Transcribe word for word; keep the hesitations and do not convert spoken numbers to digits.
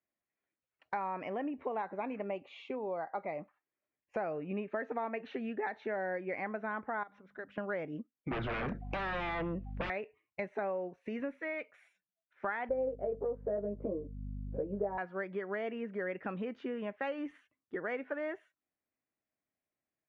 Um, and let me pull out because I need to make sure. Okay. So you need, first of all, make sure you got your, your Amazon Prime subscription ready. That's right. And, right. And so season six, Friday, April seventeenth. So you guys re- get ready. Get ready to come hit you in your face. Get ready for this.